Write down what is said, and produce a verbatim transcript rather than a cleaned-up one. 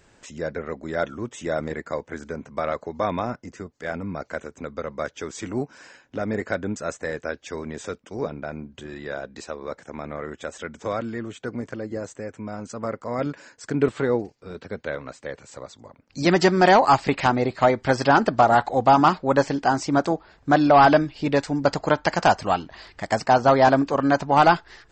እያደረጉ ያሉት የአሜሪካው ፕሬዝደንት ባራክ ኦባማ ኢትዮጵያንም ማካተት ነበረባቸው ሲሉ ለአሜሪካ ድምፅ አስተያየታቸውን የሰጡ አንዳንድ የአዲስ አበባ ከተማ ነዋሪዎች አስረድተዋል። ሌሎች ደግሞ የተለየ አስተያየት አንጸባርቀዋል። እስክንድር ፍሬው ተከታዩን አስተያየት አሰባስቧል። የመጀመሪያው አፍሪካ አሜሪካዊ ፕሬዝዳንት ባራክ ኦባማ ወደ ስልጣን ሲመጡ መላው ዓለም ሂደቱን በትኩረት ተከታትሏል። ከቀዝቃዛው የዓለም ጦርነት በኋላ